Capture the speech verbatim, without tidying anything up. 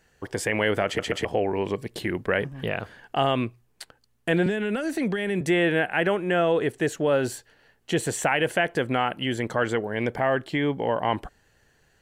work the same way without changing the whole rules of the cube, right? Mm-hmm. Yeah. Um, and then another thing Brandon did, and I don't know if this was just a side effect of not using cards that were in the powered cube or on